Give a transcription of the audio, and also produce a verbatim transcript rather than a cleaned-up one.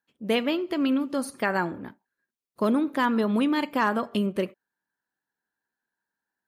de veinte minutos cada una, con un cambio muy marcado entre